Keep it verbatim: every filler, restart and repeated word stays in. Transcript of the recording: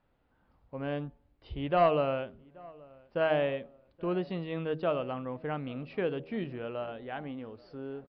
我们提到了在多次信经的教导当中非常明确的拒绝了亚米纽斯